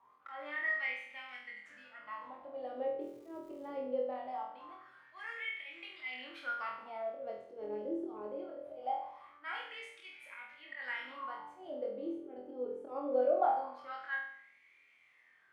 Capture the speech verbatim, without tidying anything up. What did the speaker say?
கல்யாண வயசு தான் வந்துடுச்சு அண்ட் அது மட்டும் இல்லாமல் டிக்டாக் எல்லாம் இங்கே பேனு அப்படின்னு ஒரு ஒரு ட்ரெண்டிங் லைனையும் சிவகார்த்திகேயன் அவர்கள் வச்சுட்டு வராங்க. ஸோ அதே வரிசையில் நைன்டிஸ் கிட்ஸ் அப்படின்ற லைனையும் வச்சு இந்த பீஸ்ட் படத்தில் ஒரு சாங் வரும். அதுவும் சிவகார்த்தி